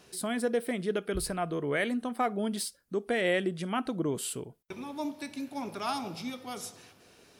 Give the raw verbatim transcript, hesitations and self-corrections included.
A ações é defendida pelo senador Wellington Fagundes, do P L de Mato Grosso. Nós vamos ter que encontrar um dia com as